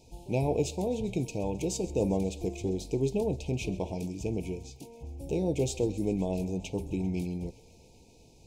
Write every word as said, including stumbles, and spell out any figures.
Now, as far as we can tell, just like the Among Us pictures, there was no intention behind these images. They are just our human minds interpreting meaning.